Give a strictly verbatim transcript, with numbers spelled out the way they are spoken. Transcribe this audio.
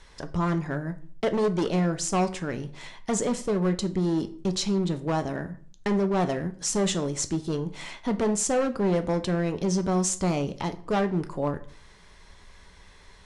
upon her. It made the air sultry, as if there were to be a change of weather, and the weather, socially speaking, had been so agreeable during Isabel's stay at Gardencourt